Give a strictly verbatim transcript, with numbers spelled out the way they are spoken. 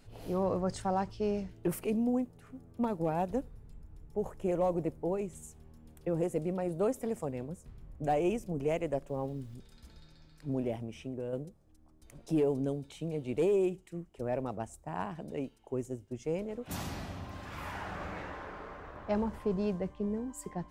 Eu, eu vou te falar que... Eu fiquei muito magoada, porque logo depois eu recebi mais dois telefonemas da ex-mulher e da atual mulher me xingando, que eu não tinha direito, que eu era uma bastarda e coisas do gênero. É uma ferida que não cicatriza.